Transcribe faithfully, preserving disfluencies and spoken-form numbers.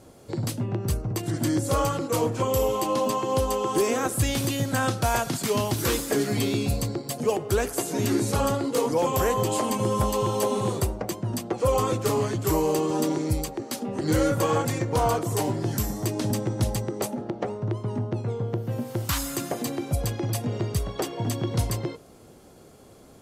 To the sound of joy. They are singing about your victory, your blessings, your breakthrough. Joy, joy, joy, we never depart from you.